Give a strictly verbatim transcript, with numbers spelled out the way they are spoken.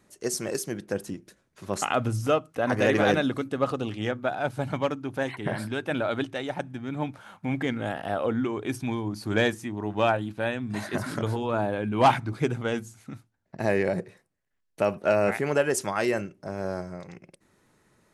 اسم اسم بالترتيب في فصل. آه بالظبط، انا حاجه غريبه تقريبا انا جدا. اللي كنت باخد الغياب بقى فانا برضو فاكر يعني. دلوقتي انا لو قابلت اي حد منهم ممكن اقول له اسمه ثلاثي ورباعي، فاهم؟ مش اسمه اللي هو لوحده كده بس. ايوه ايوه. طب آه في مدرس معين آه